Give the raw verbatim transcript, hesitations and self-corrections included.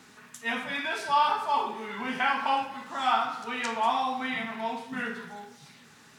If in this life only we have hope in Christ, we of all men are most miserable.